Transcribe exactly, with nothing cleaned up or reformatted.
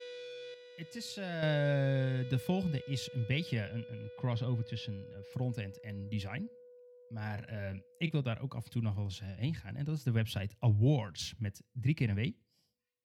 Het is, uh, de volgende is een beetje een, een crossover tussen frontend en design. Maar uh, ik wil daar ook af en toe nog wel eens uh, heen gaan. En dat is de website Awards met drie keer een W.